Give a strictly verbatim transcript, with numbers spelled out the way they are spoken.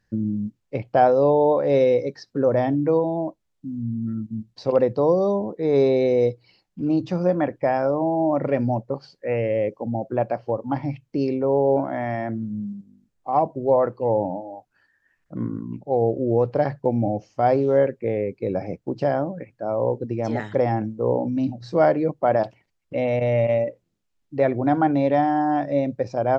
Mm, He estado eh, explorando mm, sobre todo eh, nichos de mercado remotos eh, como plataformas estilo em, Upwork o, mm, o- u otras como Fiverr que, que las he escuchado. He estado, digamos, Ya. creando mis usuarios para eh, de alguna manera eh, empezar